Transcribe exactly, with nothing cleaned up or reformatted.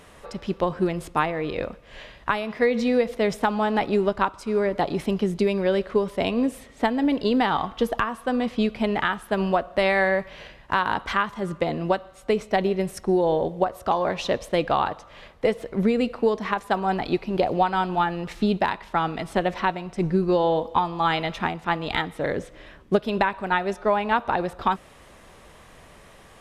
to people who inspire you. I encourage you, if there's someone that you look up to or that you think is doing really cool things, send them an email. Just ask them if you can ask them what their uh, path has been, what they studied in school, what scholarships they got. It's really cool to have someone that you can get one-on-one feedback from instead of having to Google online and try and find the answers. Looking back when I was growing up, I was constantly